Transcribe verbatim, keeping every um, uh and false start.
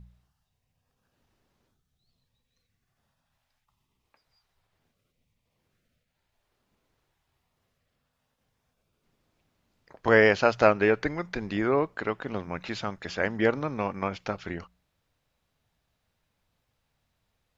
Pues hasta donde yo tengo entendido, creo que en los mochis, aunque sea invierno, no, no está frío.